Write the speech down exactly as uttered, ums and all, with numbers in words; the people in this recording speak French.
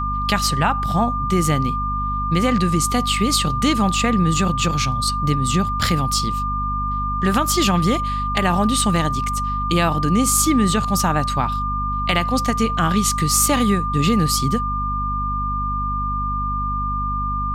car cela prend des années. Mais elle devait statuer sur d'éventuelles mesures d'urgence, des mesures préventives. Le vingt-six janvier, elle a rendu son verdict et a ordonné six mesures conservatoires. Elle a constaté un risque sérieux de génocide,